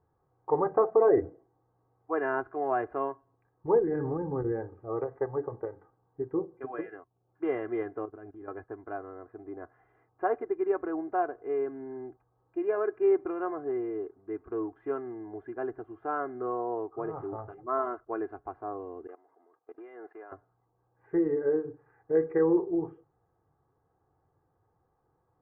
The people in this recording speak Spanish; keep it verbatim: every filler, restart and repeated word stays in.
¿Cómo estás por ahí? Buenas, ¿cómo va eso? Muy bien, muy, muy bien. La verdad es que muy contento. ¿Y tú? Qué bueno. Bien, bien, todo tranquilo, acá es temprano en Argentina. ¿Sabés qué te quería preguntar? Eh, quería ver qué programas de, de producción musical estás usando, cuáles Ajá. te gustan más, cuáles has pasado, digamos, como experiencia. Sí, el, el que us,